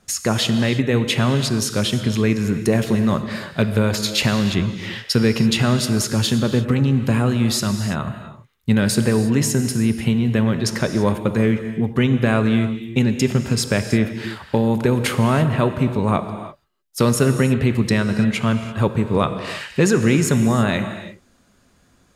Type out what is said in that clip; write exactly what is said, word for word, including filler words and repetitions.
discussion. Maybe they will challenge the discussion, because leaders are definitely not adverse to challenging. So they can challenge the discussion, but they're bringing value somehow. You know, so they'll listen to the opinion, they won't just cut you off, but they will bring value in a different perspective, or they'll try and help people up. So instead of bringing people down, they're going to try and help people up. There's a reason why